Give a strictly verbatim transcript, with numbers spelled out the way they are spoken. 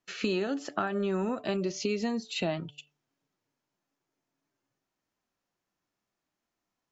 Fields are new and the seasons change.